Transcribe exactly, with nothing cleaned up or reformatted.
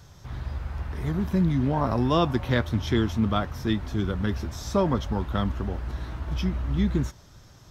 Everything you want. I love the caps and chairs in the back seat too. That makes it so much more comfortable. But you you can